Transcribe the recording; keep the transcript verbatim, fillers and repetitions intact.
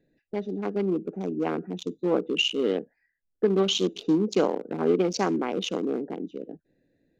但是他跟你不太一样，他是做就是更多是品酒，然后有点像买手那种感觉的。